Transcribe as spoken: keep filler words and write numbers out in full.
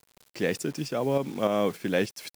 Gleichzeitig aber äh, vielleicht